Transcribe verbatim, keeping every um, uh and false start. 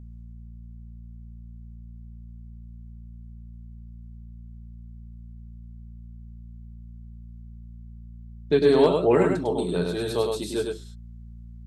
对对，我我认同你的，就是说，其实